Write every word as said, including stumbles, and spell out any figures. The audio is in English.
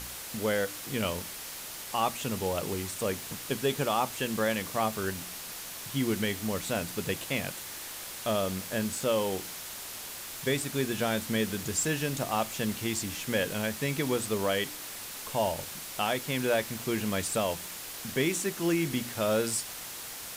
where, you know, optionable at least. Like, if they could option Brandon Crawford, he would make more sense, but they can't. Um, and so basically the Giants made the decision to option Casey Schmidt, and I think it was the right call. I came to that conclusion myself, basically because